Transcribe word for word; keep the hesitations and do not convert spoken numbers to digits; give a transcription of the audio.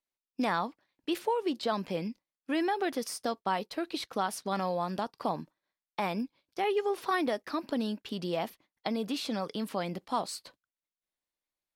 Now, before we jump in, remember to stop by Turkish Class one oh one dot com, and there you will find the accompanying P D F and additional info in the post.